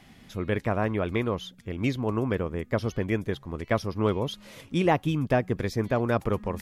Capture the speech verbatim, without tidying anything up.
resolver cada año al menos el mismo número de casos pendientes como de casos nuevos, y la quinta, que presenta una proporción